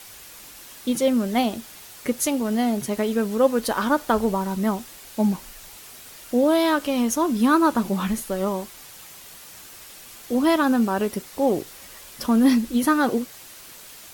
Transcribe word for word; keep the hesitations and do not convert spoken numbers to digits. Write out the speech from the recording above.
이 질문에 그 친구는 제가 이걸 물어볼 줄 알았다고 말하며 어머, 오해하게 해서 미안하다고 말했어요. 오해라는 말을 듣고 저는 이상한 오,